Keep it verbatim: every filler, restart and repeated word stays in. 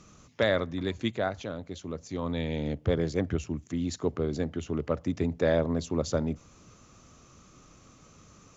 perdi l'efficacia anche sull'azione, per esempio sul fisco, per esempio sulle partite interne, sulla sanità.